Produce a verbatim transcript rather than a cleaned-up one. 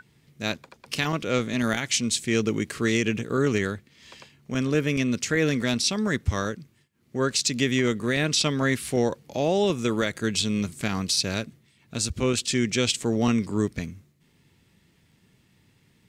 that count of interactions field that we created earlier, when living in the trailing grand summary part, works to give you a grand summary for all of the records in the found set, as opposed to just for one grouping.